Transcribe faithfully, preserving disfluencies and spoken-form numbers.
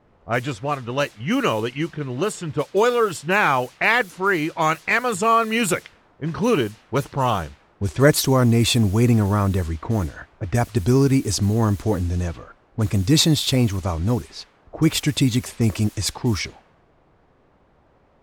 I just wanted to let you know that you can listen to Oilers Now ad-free on Amazon Music, included with Prime. With threats to our nation waiting around every corner, adaptability is more important than ever. When conditions change without notice, quick strategic thinking is crucial.